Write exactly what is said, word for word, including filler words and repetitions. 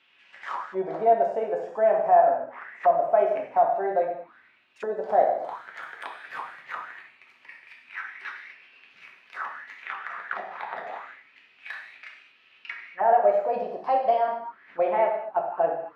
You begin to see the scrim pattern from the facing come through the through the tail. Now that we squeegeed the tape down, we have a, a